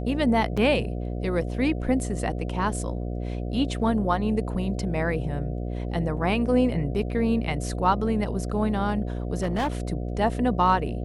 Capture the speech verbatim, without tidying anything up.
Even that day, there were three princes at the castle, each one wanting the queen to marry him, and the wrangling and bickering and squabbling that was going on was enough to deafen a body.